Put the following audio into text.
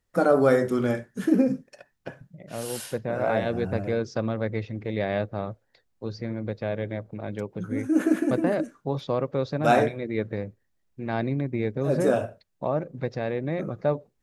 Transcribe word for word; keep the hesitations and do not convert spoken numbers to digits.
करा हुआ है तूने। और वो बेचारा हाँ आया भी था यार। केवल समर वेकेशन के लिए आया था। उसी में बेचारे ने अपना जो कुछ भी, पता है वो सौ रुपये उसे ना भाई। नानी ने दिए थे। नानी ने दिए थे उसे। अच्छा। और बेचारे ने मतलब